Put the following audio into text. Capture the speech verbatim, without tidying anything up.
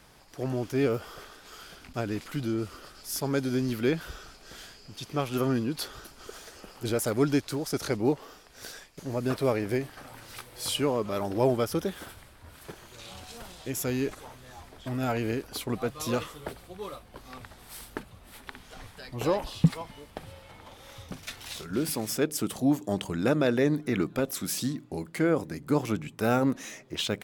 pour monter euh, allez, plus de cent mètres de dénivelé, une petite marche de vingt minutes. Déjà ça vaut le détour, c'est très beau. On va bientôt arriver sur bah, l'endroit où on va sauter. Et ça y est, on est arrivé sur le pas de tir. Bonjour. Le cent sept se trouve entre La Malène et le Pas de Souci, au cœur des gorges du Tarn, et chaque